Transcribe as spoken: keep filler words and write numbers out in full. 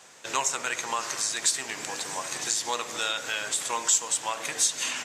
The North American market is an extremely important market. This is one of the uh, strong source markets.